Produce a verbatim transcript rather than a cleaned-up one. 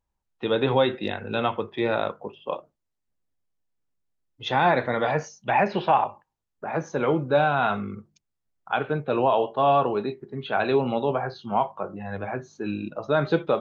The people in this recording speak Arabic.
تبقى دي هوايتي يعني، اللي انا اخد فيها كورسات. مش عارف، انا بحس بحسه صعب. بحس العود ده، عارف انت اللي هو اوتار وايديك بتمشي عليه، والموضوع بحسه معقد يعني. بحس ال... اصلا انا مسكته